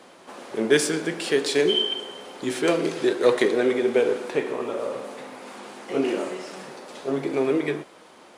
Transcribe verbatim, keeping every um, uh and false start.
And this is the kitchen. You feel me? Okay, let me get a better take on the. Uh, on the uh, let me get no. Let me get.